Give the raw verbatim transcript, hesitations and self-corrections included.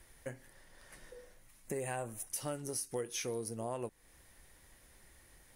They have tons of sports shows and all of